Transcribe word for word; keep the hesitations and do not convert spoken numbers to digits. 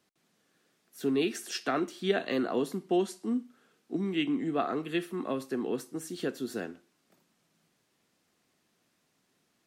Zunächst stand hier ein Außenposten, um gegenüber Angriffen aus dem Osten sicher zu sein.